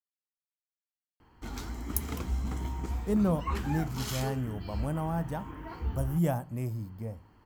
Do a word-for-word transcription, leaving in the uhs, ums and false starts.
Ĩno nĩ ndirica ya nyũmba, mwena wa nja mbathia nĩ hinge.